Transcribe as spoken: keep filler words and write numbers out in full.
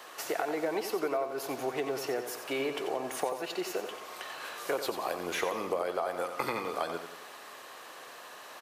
Dass die Anleger nicht so genau wissen, wohin es jetzt geht und vorsichtig sind? Ja, zum einen schon, weil eine, eine